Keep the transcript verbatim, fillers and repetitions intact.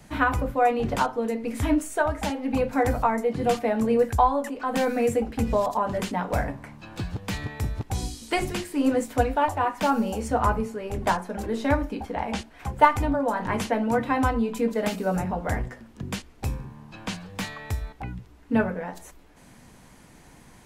half before I need to upload it because I'm so excited to be a part of our digital family with all of the other amazing people on this network. This week's theme is twenty-five facts about me, so obviously that's what I'm going to share with you today. Fact number one, I spend more time on YouTube than I do on my homework. No regrets.